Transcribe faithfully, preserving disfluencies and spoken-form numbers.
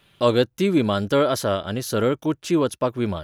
अगत्ती विमानतळ आसा आनी सरळ कोच्ची वचपाक विमान.